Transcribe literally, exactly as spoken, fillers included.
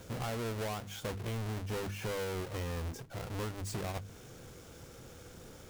I will watch like Angry Joe Show and uh, Emergency Office.